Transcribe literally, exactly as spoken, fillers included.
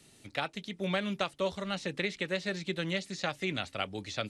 Οι κάτοικοι που μένουν ταυτόχρονα σε τρεις και τέσσερις γειτονιές της Αθήνας τραμπούκησαν